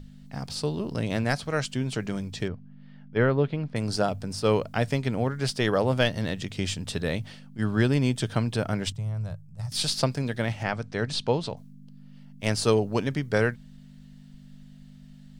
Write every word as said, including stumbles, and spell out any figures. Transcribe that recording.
Absolutely. And that's what our students are doing too. They're looking things up. And so I think in order to stay relevant in education today, we really need to come to understand that that's just something they're going to have at their disposal. And so wouldn't it be better